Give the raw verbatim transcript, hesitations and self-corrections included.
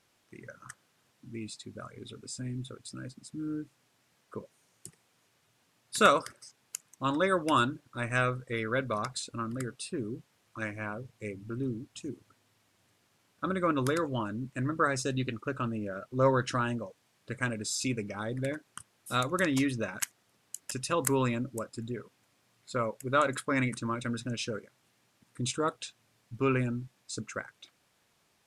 the uh, these two values are the same, so it's nice and smooth. Cool. So on layer one, I have a red box, and on layer two, I have a blue tube. I'm going to go into layer one, and remember I said you can click on the uh, lower triangle to kind of just see the guide there. Uh, we're going to use that to tell Boolean what to do. So without explaining it too much, I'm just going to show you. Construct Boolean subtract.